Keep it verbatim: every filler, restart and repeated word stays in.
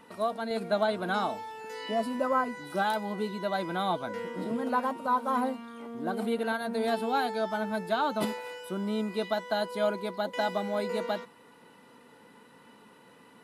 कहो अपन एक दवाई बनाओ। कैसी दवाई? गाय भूबी की दवाई बनाओ अपन। उसमें लगा तो आता है? लग भी लाना तो ऐसा हुआ है कि अपन जाओ तुम सुन नीम के पत्ता, चौर के पत्ता, बमोई के पत्ता